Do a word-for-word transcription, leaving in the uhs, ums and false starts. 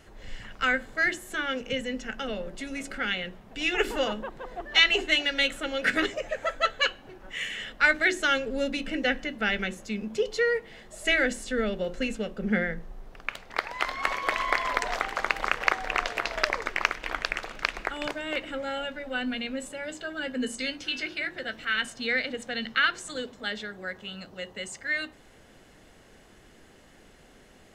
Our first song is entitled, oh, Julie's crying. Beautiful. Anything to make someone cry. Our first song will be conducted by my student teacher, Sarah Strobel. Please welcome her. Hello everyone, my name is Sarah Strobel and I've been the student teacher here for the past year. It has been an absolute pleasure working with this group.